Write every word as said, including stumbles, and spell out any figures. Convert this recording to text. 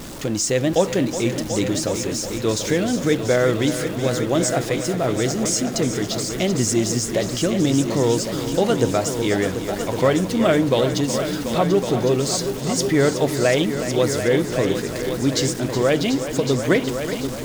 twenty-seven or twenty-eight degrees Celsius. The Australian Great Barrier Reef was once affected by rising sea temperatures and diseases that killed many corals over the vast area. According to marine biologist Pablo Cogolos, this period of laying was very prolific, which is encouraging for the great